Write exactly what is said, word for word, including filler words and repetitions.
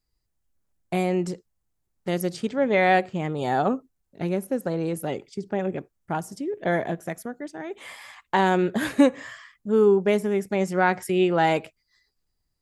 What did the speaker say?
And there's a Chita Rivera cameo. I guess this lady is like, she's playing like a prostitute or a sex worker, sorry, um, who basically explains to Roxy, like,